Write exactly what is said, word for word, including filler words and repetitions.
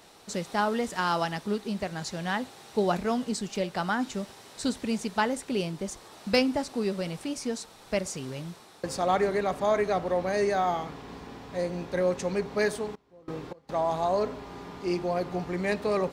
estables a Habana Club Internacional, Cubarrón y Suchel Camacho, sus principales clientes, ventas cuyos beneficios perciben. El salario aquí en la fábrica promedia entre ocho mil pesos por, por trabajador, y con el cumplimiento de los